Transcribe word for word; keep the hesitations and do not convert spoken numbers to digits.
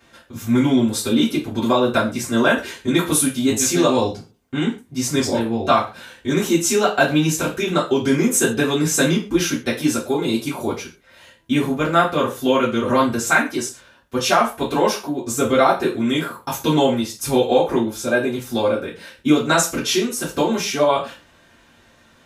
в минулому столітті, побудували там Діснейленд, і у них, по суті, є ціла... World. Disney World. Так. І у них є ціла адміністративна одиниця, де вони самі пишуть такі закони, які хочуть. І губернатор Флориди Рон Десантіс почав потрошку забирати у них автономність цього округу всередині Флориди. І одна з причин це в тому, що